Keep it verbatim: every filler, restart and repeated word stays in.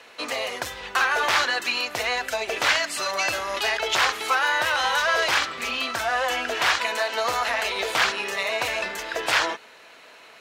I wanna be there for you, so I know that you're fine. Be mine. How can I know how you're feeling?